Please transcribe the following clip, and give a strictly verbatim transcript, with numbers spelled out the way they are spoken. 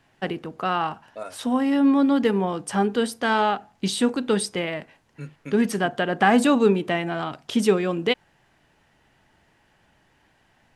たりとか、はそういうものでもちゃんとした一色としてい。うんうん。ドイツだったら大丈夫みたいな記事を読んで、